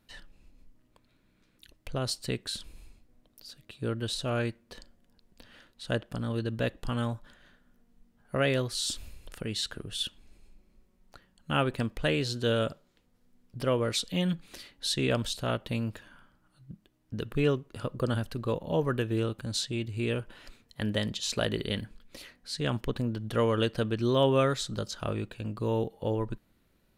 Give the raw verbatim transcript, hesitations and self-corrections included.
plastics, secure the side, side panel with the back panel, rails, three screws. Now we can place the drawers in. See, I'm starting the wheel, gonna have to go over the wheel, you can see it here, and then just slide it in. See, I'm putting the drawer a little bit lower, so that's how you can go over.